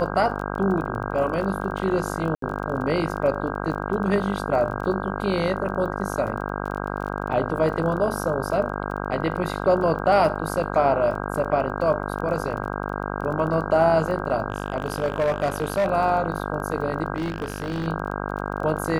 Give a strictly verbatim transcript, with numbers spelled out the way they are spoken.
botar tudo, pelo menos tu tira assim um, um mês para tu ter tudo registrado, tanto que entra quanto que sai. Aí tu vai ter uma noção, sabe? Aí depois que tu anotar, tu separa, separa em tópicos, por exemplo, vamos anotar as entradas. Aí você vai colocar seus salários, quanto você ganha de bico, assim, quanto você